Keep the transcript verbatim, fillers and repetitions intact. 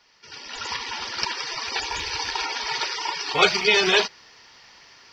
Once again, that's